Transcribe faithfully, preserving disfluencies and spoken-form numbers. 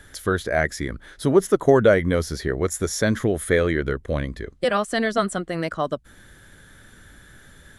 It's first axiom. So what's the core diagnosis here? What's the central failure they're pointing to? It all centers on something they call the